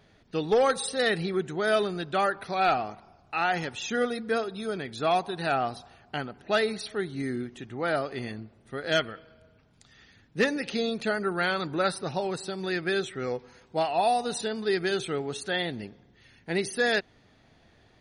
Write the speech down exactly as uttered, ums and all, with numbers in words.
The Lord said he would dwell in the dark cloud. I have surely built you an exalted house and a place for you to dwell in forever. Then the king turned around and blessed the whole assembly of Israel while all the assembly of Israel was standing. And he said,